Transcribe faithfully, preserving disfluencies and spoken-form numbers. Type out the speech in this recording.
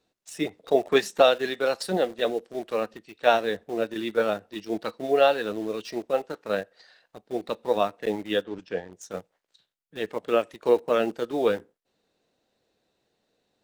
Sì, con questa deliberazione andiamo appunto a ratificare una delibera di giunta comunale, la numero cinquantatré, appunto approvata in via d'urgenza. È proprio l'articolo quarantadue